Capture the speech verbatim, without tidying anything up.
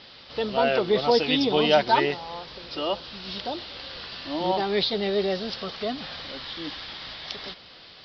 Ten pan to vyfotí, on jsi tam? Co? Jsi tam? No. Vy tam ještě nevylezl s fotkem?